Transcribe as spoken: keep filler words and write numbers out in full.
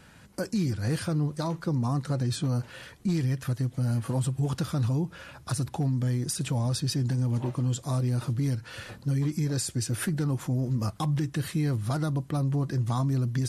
'n uur. Hy gaan elke maand gaan hy so 'n uur het wat hy op, uh, vir ons op hoogte gaan hou as dit kom by situasies en dinge wat ook in ons area gebeur. Nou hierdie uur is spesifiek dan ook vir hom 'n update te gee wat daar beplan word en waarmee hulle besig